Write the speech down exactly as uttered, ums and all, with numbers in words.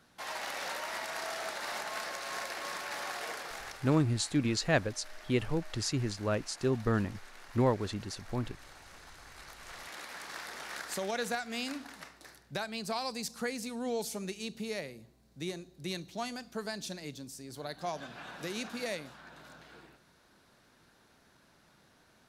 Knowing his studious habits, he had hoped to see his light still burning, nor was he disappointed. So what does that mean? That means all of these crazy rules from the E P A, the, the Employment Prevention Agency is what I call them, the E P A.